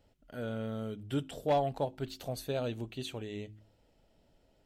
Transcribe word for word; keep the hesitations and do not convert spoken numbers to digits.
Euh, deux, trois encore petits transferts évoqués sur les